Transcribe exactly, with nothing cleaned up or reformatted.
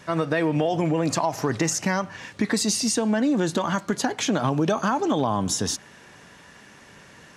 And that they were more than willing to offer a discount because you see so many of us don't have protection at home. We don't have an alarm system.